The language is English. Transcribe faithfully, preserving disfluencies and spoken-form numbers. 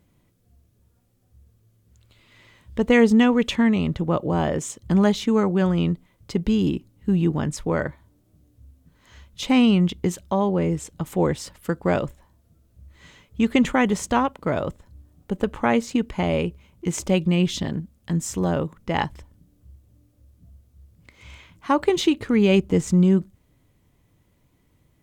But there is no returning to what was unless you are willing to be who you once were. Change is always a force for growth. You can try to stop growth, but the price you pay is stagnation and slow death. How can she create this new